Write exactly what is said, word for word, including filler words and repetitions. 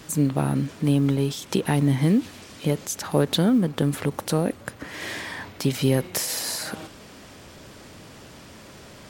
waren nämlich die eine hin, jetzt heute mit dem Flugzeug. Die wird